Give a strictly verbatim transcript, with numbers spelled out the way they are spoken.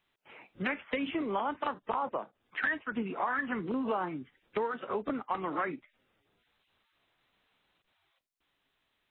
Next station, Longstop Baba. Transfer to the orange and blue lines. Doors open on the right.